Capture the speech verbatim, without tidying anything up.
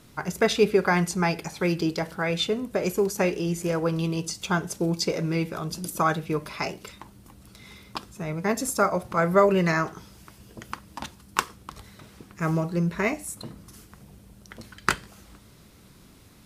especially if you're going to make a three D decoration, but it's also easier when you need to transport it and move it onto the side of your cake. So we're going to start off by rolling out our modelling paste.